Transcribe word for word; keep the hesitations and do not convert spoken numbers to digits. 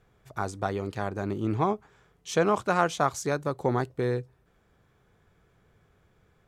از بیان کردن اینها شناخت هر شخصیت و کمک به